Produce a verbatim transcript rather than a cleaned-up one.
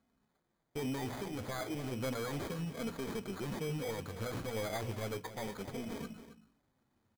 It may signify either veneration, an official position, or a professional or academic qualification.